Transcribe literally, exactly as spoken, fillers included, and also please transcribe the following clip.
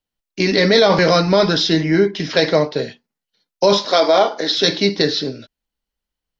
Il aimait l'environnement de ces lieux qu'il fréquentait, Ostrava et Suchý Těšín.